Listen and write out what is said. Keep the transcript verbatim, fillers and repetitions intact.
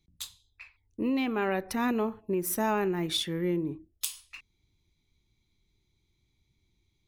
Nne mara tano ni sawa na ishirini.